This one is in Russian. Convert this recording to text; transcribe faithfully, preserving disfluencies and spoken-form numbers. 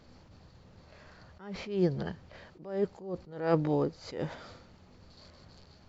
афина бойкот на работе